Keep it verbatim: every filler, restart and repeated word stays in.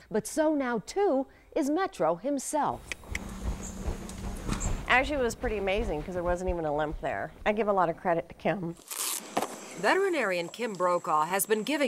But so now, too, is Metro himself. Actually, it was pretty amazing because there wasn't even a limp there. I give a lot of credit to Kim. Veterinarian Kim Brokaw has been giving